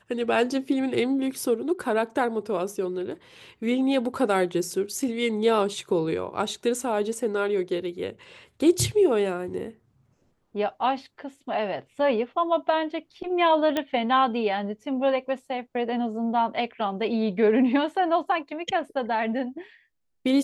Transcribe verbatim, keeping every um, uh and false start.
Hani bence filmin en büyük sorunu karakter motivasyonları. Will niye bu kadar cesur? Sylvie niye aşık oluyor? Aşkları sadece senaryo gereği. Geçmiyor yani. Ya aşk kısmı evet zayıf ama bence kimyaları fena değil. Yani Timberlake ve Seyfried en azından ekranda iyi görünüyor. Sen olsan kimi kastederdin?